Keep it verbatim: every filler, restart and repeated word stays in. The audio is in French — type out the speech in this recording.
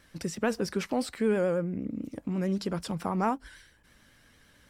monter ses places parce que je pense que euh, mon ami qui est parti en pharma,